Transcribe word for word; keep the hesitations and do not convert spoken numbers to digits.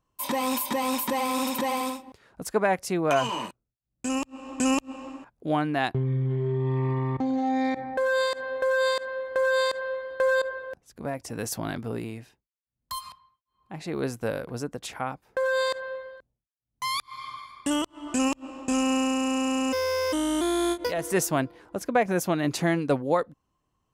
Breath, breath, breath, breath. Let's go back to uh, one that... Let's go back to this one, I believe. Actually, it was the... Was it the chop? Yeah, it's this one. Let's go back to this one and turn the warp